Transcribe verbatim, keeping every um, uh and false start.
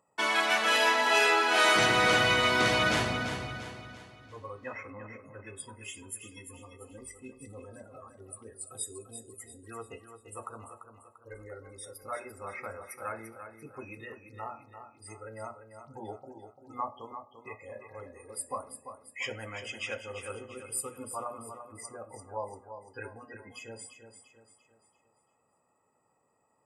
Доброго дня, шановні радіослухачі, у студії Журналістської і новини Радіозв'язку. А сьогодні хочемо ділити, зокрема, прем'єр-міністр Австралії залишає Австралію і поїде на зібрання блоку НАТО, яке пройде в Іспанії. Щонайменше четверо загиблих, сотні поранених після обвалу трибуни під час